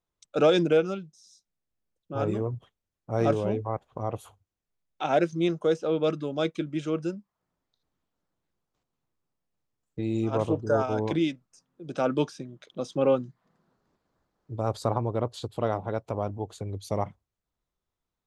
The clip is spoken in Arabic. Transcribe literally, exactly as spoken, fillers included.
راين رينولدز، تسمع عنه؟ ايوه ايوه عارفه؟ ايوه عارف عارفه. عارف مين كويس قوي برضو؟ مايكل بي جوردن. في عارفه بتاع برضه. كريد، بتاع البوكسينج الاسمراني. بقى بصراحة ما جربتش اتفرج على حاجات تبع البوكسنج بصراحة.